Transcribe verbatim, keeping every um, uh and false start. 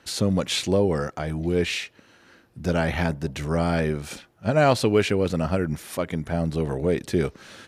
so much slower. I wish that I had the drive, and I also wish I wasn't a hundred fucking pounds overweight too.